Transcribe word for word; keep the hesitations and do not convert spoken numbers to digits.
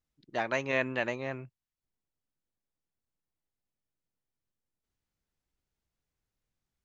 อยากได้เงินอยากได้เงิน